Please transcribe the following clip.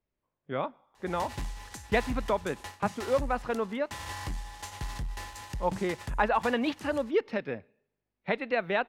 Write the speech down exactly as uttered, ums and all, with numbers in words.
Ja, genau. Die hat sich verdoppelt. Hast du irgendwas renoviert? Okay, also auch wenn er nichts renoviert hätte, hätte der Wert